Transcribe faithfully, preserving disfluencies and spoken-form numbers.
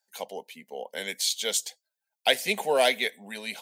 a couple of people. And it's just, I think where I get really